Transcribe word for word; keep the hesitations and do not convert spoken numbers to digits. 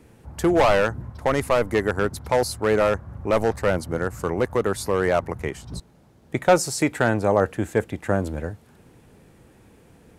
Two-wire, twenty-five gigahertz pulse radar level transmitter for liquid or slurry applications. Because the C-Trans L R two fifty transmitter